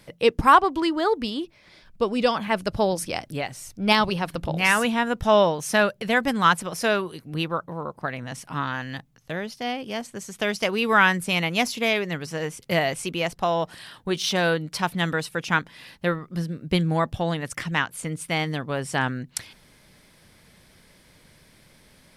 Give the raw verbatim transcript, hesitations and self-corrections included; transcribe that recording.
It probably will be, but we don't have the polls yet. Yes. Now we have the polls. Now we have the polls. So there have been lots of – so we were, we're recording this on Thursday. Yes, this is Thursday. We were on C N N yesterday, and there was a, a C B S poll which showed tough numbers for Trump. There has been more polling that's come out since then. There was um, –